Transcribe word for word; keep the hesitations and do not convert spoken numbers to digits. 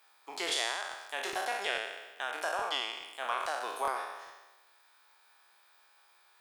chia sẻ, chúng ta chấp nhận, chúng ta đối diện và chúng ta vượt qua.